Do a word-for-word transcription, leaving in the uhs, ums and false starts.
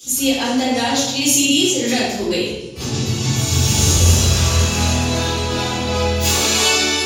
इसलिए अंतरराष्ट्रीय सीरीज रद्द हो गई।